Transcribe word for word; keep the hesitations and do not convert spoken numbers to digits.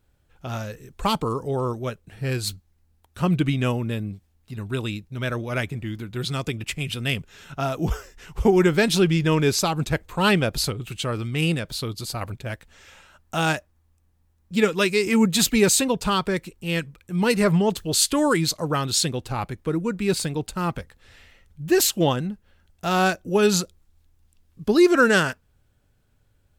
uh, proper, or what has come to be known, and, you know, really, no matter what I can do, there, there's nothing to change the name, uh, what would eventually be known as Sovereign Tech Prime episodes, which are the main episodes of Sovereign Tech. Uh, you know, like it would just be a single topic, and it might have multiple stories around a single topic, but it would be a single topic. This one uh, was, believe it or not,